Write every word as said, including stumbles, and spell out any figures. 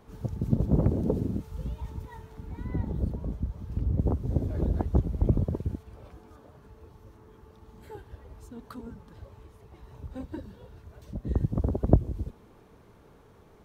So cold.